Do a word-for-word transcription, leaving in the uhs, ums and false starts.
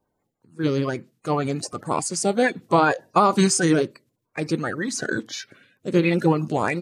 really, like, going into the process of it. But obviously, like, I did my research. Like, I didn't go in blind.